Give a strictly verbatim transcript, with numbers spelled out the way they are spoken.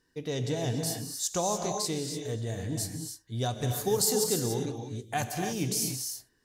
agents, stock exchange agents या फिर forces के लोग, एथलीट्स